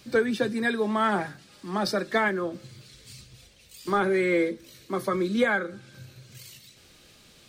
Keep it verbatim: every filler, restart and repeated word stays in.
de Villa tiene algo más, más cercano, más, de, más familiar.